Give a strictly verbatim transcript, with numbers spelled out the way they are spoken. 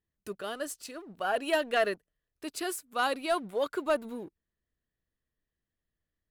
دکانس چھ واریاہ گرد تہٕ چھس واریاہ ووکھٕ بدبو۔